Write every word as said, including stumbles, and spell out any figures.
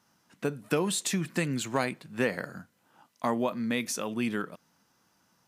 That those two things right there are what makes a leader